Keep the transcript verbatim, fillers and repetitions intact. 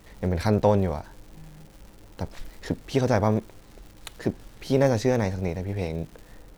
ยังเป็นขั้นต้นอยู่อะแต่คือพี่เข้าใจว่าคือพี่น่าจะเชื่อในสักนิดนะพี่เพลง